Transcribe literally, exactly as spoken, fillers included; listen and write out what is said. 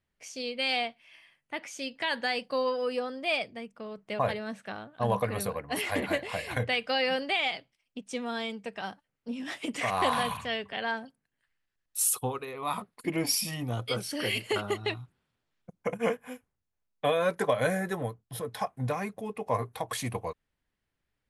クシーで、タクシーか代行を呼んで、代行ってわかりはい。ますか？あ、あのわかります、わか車。ります。はいはいはいはい。代行を呼んで、いちまん円とかにまん円とかになっちああ、ゃうから、それは苦しいな、え、そう、確かにな。あー、てか、えー、でも、それ、た、代行とかタクシーとか